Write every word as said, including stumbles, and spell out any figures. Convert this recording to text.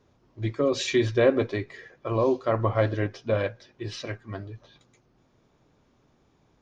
Because she is diabetic, a low carbohydrate diet is recommended.